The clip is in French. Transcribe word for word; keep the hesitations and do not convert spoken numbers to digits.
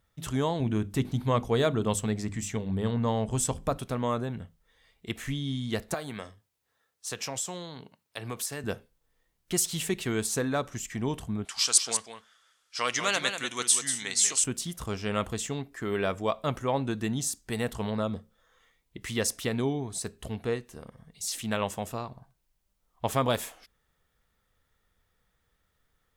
truand ou de techniquement incroyable dans son exécution, mais on n'en ressort pas totalement indemne. Et puis, il y a Time. Cette chanson, elle m'obsède. Qu'est-ce qui fait que celle-là, plus qu'une autre, me touche à ce point ? J'aurais du mal à mettre le doigt dessus, mais sur ce titre, j'ai l'impression que la voix implorante de Dennis pénètre mon âme. Et puis il y a ce piano, cette trompette, et ce final en fanfare. Enfin bref.